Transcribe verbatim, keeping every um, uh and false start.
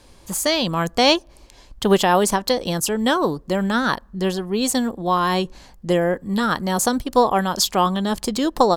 the same, aren't they? To which I always have to answer, no, they're not. There's a reason why they're not. Now, some people are not strong enough to do pull-ups